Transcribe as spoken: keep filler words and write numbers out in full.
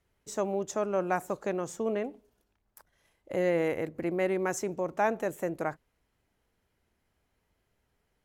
Son muchos los lazos que nos unen. Eh, el primero y más importante, el centro